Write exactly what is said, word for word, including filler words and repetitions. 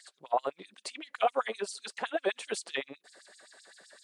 basketball, and the team you're covering is, is kind of interesting.